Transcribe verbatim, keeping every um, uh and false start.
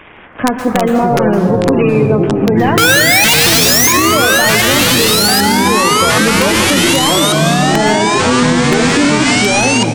principalement euh, beaucoup les entrepreneurs. Et, euh, par exemple, les, euh, les banques sociales euh, qui